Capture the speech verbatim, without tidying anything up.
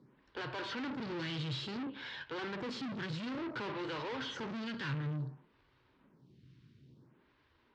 La persona produeix així la mateixa impressió que el bodegó sobre una taula.